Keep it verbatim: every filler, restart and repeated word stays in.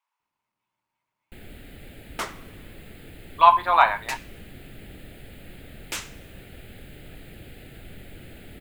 รอบที่เท่าไหร่อันเนี้ย